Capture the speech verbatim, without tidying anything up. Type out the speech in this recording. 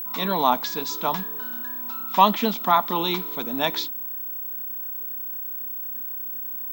interlock system functions properly for the next